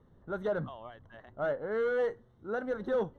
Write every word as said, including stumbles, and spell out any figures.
Let's get him. Oh, right there. Alright, wait, wait, wait. Let him get the kill.